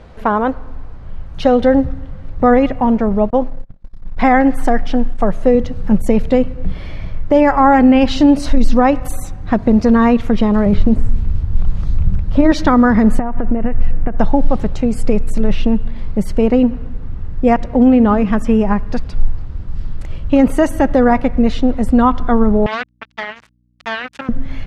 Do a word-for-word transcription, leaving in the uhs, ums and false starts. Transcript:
famine, children buried under rubble, parents searching for food and safety. They are a nation whose rights have been denied for generations. Keir Starmer himself admitted that the hope of a two-state solution is fading, yet only now has he acted. He insists that the recognition is not a reward